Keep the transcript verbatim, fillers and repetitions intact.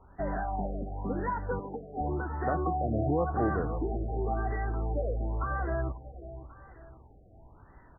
Das ist eine hohe Probe.